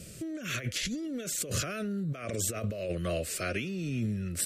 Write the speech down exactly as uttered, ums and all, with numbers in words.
حکیم سخن بر زبان آفرین